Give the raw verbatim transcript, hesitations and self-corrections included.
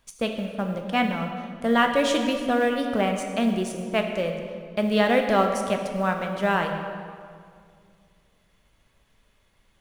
is taken from the kennel, the latter should be thoroughly cleansed and disinfected, and the other dogs kept warm and dry.